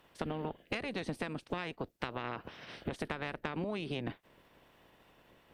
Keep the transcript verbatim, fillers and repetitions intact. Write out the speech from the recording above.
Se on ollut erityisen semmoista vaikuttavaa, jos sitä vertaa muihin